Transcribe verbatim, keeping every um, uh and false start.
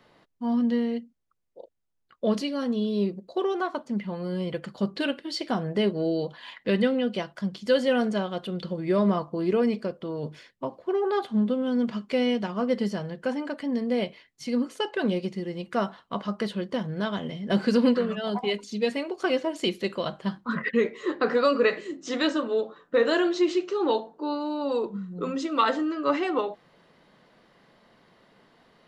아 근데 어 어지간히 코로나 같은 병은 이렇게 겉으로 표시가 안 되고 면역력이 약한 기저질환자가 좀 더 위험하고 이러니까 또 '어 코로나 정도면은 밖에 나가게 되지 않을까?' 생각했는데 지금 흑사병 얘기 들으니까 '아 밖에 절대 안 나갈래. 나 그 정도면 그냥 집에서 행복하게 살 수 있을 것 같아.' 아 그래. 아 그건 그래. 집에서 뭐 배달 음식 시켜 먹고 음. 음식 맛있는 거 해 먹